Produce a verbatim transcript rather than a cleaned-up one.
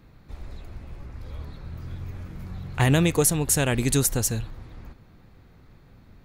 అయినా మీకోసం ఒకసారి అడిగి చూస్తా సార్.